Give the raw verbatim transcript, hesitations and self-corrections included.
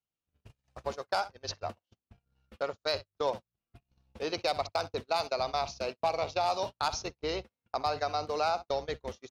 Appoggio K e mesclamos. Perfecto. Vedete que é bastante blanda la masa. El pan rallado hace que, amalgamándola, tome consistencia.